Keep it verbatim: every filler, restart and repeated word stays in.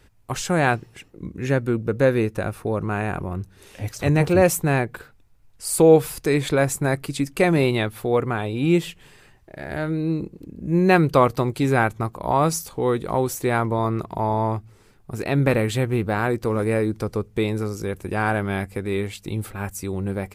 a saját zsebükbe bevétel formájában. Extra Ennek profit. Lesznek soft és lesznek kicsit keményebb formái is. Nem tartom kizártnak azt, hogy Ausztriában a, az emberek zsebébe állítólag eljuttatott pénz az azért egy áremelkedést, infláció, növekedést